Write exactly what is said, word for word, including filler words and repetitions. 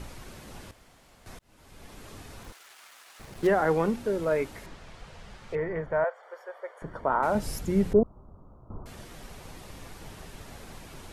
Yeah, I wonder, like, is that specific to class, do you think?